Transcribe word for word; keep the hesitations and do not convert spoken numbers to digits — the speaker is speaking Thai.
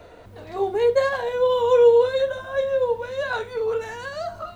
อยู่ไม่ได้พ่อรู้ไม่ได้อยู่ไม่อยากอยู่แล้ว